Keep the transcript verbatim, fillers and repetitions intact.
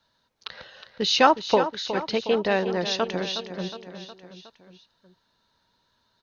The shop folks were taking down their shutters.